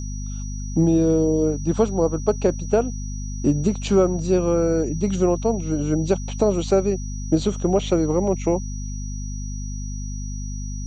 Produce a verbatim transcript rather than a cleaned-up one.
Mais euh, des fois, je me rappelle pas de Capital. Et dès que tu vas me dire, euh, et dès que je vais l'entendre, je, vais je vais me dire, putain, je savais. Mais sauf que moi, je savais vraiment, tu vois.